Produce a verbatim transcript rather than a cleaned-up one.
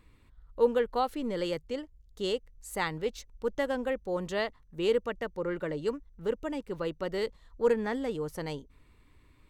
உங்கள் காஃபி நிலையத்தில் cake, sandwich, புத்தகங்கள் போன்ற வேறுபட்ட பொருள்களையும் விற்பனைக்கு வைப்பது ஒரு நல்ல யோசனை.